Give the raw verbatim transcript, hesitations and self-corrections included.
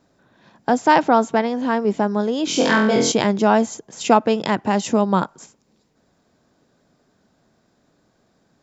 aside from spending time with family she admits she enjoys shopping at petrol marts